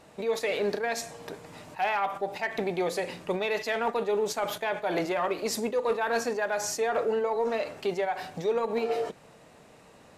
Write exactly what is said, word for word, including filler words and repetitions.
video से interest है आपको फैक्ट वीडियो से, तो मेरे चैनल को जरूर सब्सक्राइब कर लीजिए और इस वीडियो को ज़्यादा से ज़्यादा शेयर उन लोगों में कीजिएगा जो लोग भी